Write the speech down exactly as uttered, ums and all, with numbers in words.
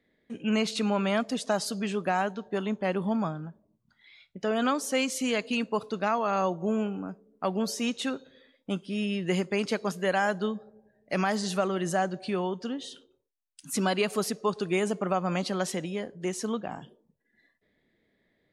neste momento, está subjugado pelo Império Romano. Então, eu não sei se aqui em Portugal há algum, algum sítio em que, de repente, é considerado, é mais desvalorizado que outros. Se Maria fosse portuguesa, provavelmente ela seria desse lugar.